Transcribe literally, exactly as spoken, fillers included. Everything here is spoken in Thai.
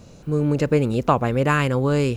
มึงมึงจะเป็นอย่างนี้ต่อไปไม่ได้นะเว้ย